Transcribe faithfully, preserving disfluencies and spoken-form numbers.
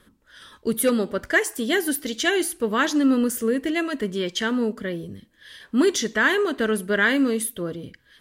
У цьому подкасті я зустрічаюсь з поважними мислителями та діячами України. Ми читаємо та розбираємо історії.